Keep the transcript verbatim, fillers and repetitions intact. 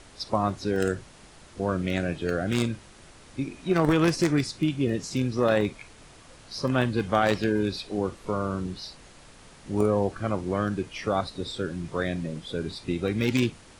sponsor or a manager. I mean, you know, realistically speaking, it seems like sometimes advisors or firms will kind of learn to trust a certain brand name, so to speak. Like maybe